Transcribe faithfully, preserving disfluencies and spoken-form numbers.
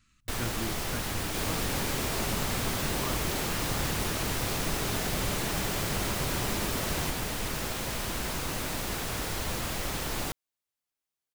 Because we expect to